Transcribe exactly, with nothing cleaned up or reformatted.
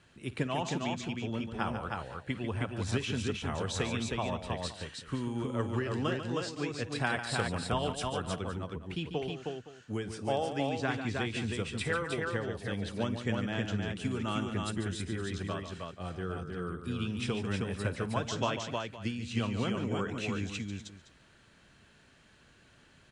It can also, it can also be people, be people in power, power people who have people positions, have positions of power, say in, say in politics, politics, who uh, relentlessly attack someone else or another group of people, people with, with all these accusations of terrible, terrible, terrible things. One can imagine the QAnon conspiracy theories about uh, their, uh, their eating children, et cetera, much like these young women were accused